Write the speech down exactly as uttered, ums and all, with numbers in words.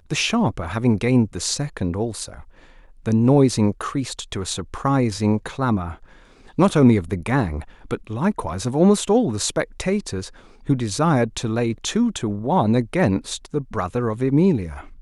The sharper having gained the second also, the noise increased to a surprising clamour, not only of the gang, but likewise of almost all the spectators, who desired to lay two to one against the brother of Emilia.